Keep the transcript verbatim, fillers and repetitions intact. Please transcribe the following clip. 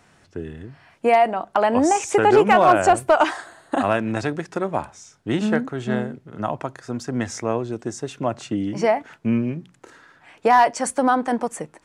Ty? Je, no, ale o nechci to říkat moc často. Ale neřekl bych to do vás. Víš, mm, jakože mm. naopak jsem si myslel, že ty seš mladší. Že? Mm. Já často mám ten pocit.